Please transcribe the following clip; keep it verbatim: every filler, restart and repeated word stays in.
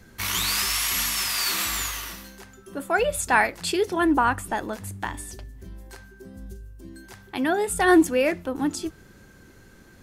Before you start, choose one box that looks best. I know this sounds weird, but once you